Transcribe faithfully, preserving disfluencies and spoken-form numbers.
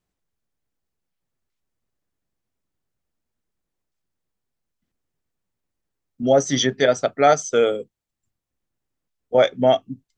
Moi, si j'étais à sa place, euh, ouais, moi,